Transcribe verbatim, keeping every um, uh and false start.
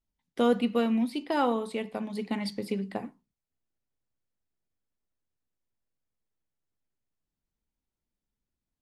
¿Todo tipo de música o cierta música en específica?